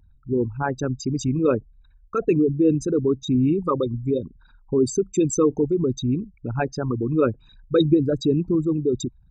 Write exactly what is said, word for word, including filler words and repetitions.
gồm hai trăm chín mươi chín người. Các tình nguyện viên sẽ được bố trí vào bệnh viện hồi sức chuyên sâu covid mười chín là hai trăm mười bốn người, bệnh viện dã chiến thu dung điều trị